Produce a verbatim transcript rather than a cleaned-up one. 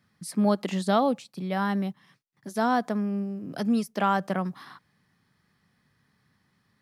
смотришь за учителями, за там администратором.